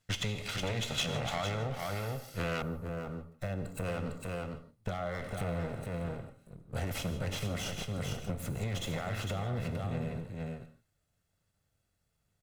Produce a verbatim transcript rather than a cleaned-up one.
Dus die verleest, dat is in Ohio. Ohio. Um, um, en um, um, daar uh, uh, heeft ze bij Singers van het eerste jaar gedaan. In, in, in,